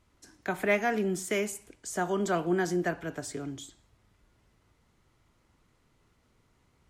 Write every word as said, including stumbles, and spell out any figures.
que frega l'incest segons algunes interpretacions.